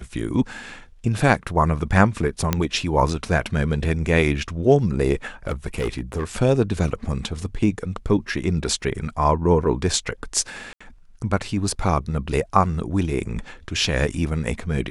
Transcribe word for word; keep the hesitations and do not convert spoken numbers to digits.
few. In fact, one of the pamphlets on which he was at that moment engaged warmly advocated the further development of the pig and poultry industry in our rural districts, but he was pardonably unwilling to share even a commodious